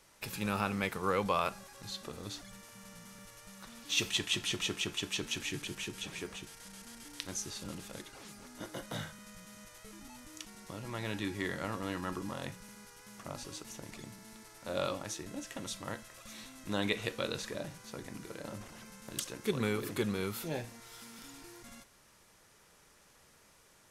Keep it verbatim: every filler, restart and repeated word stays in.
if you know how to make a robot, I suppose. Ship, ship, ship, ship, ship, ship, ship, ship, ship, ship, ship, ship, ship, ship, ship. That's the sound effect. What am I gonna do here? I don't really remember my process of thinking. Oh, I see. That's kind of smart. And then I get hit by this guy, so I can go down. I just didn't. Good move. Good move. Yeah.